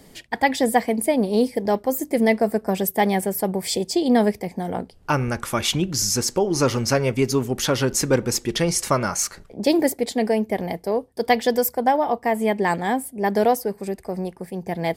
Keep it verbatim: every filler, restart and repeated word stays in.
a także zachęcenie ich do pozytywnego wykorzystania zasobów sieci i nowych technologii. Anna Kwaśnik z Zespołu Zarządzania Wiedzą w obszarze cyberbezpieczeństwa NASK. Dzień Bezpiecznego Internetu to także doskonała okazja dla nas, dla dorosłych użytkowników internetu,